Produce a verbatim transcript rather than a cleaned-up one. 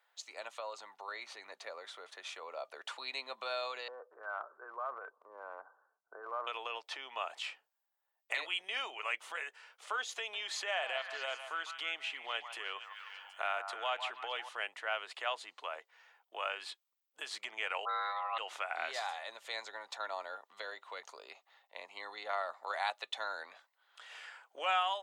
The N F L is embracing that Taylor Swift has showed up. They're tweeting about it. Yeah, they love it. Yeah, they love it a little too much. And we knew, like, first thing you said after that first game she went to, uh, to watch her boyfriend Travis Kelce play, was this is going to get old real fast. Yeah, and the fans are going to turn on her very quickly. And here we are. We're at the turn. Well,